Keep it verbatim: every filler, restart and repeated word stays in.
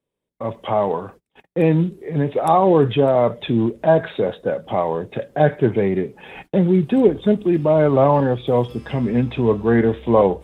of power. And, and it's our job to access that power, to activate it. And we do it simply by allowing ourselves to come into a greater flow.